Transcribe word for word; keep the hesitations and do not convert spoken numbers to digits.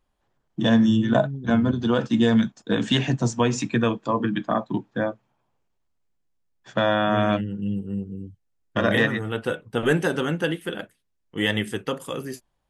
يعني لا، بنعمله دلوقتي جامد، آه، في حتة سبايسي كده والتوابل بتاعته وبتاع. ف... امم طب فلا جامد يعني. ولا ت... طب انت طب انت ليك في الاكل، يعني في الطبخ قصدي،